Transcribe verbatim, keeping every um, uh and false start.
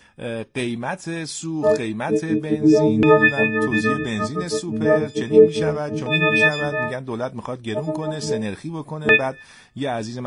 قیمت سوخت، قیمت بنزین، نمیدونم توزیع بنزین سوپر چنین میشود چنین میشود، میگن دولت میخواد گرون کنه، سنرخی بکنه. بعد یه عزیز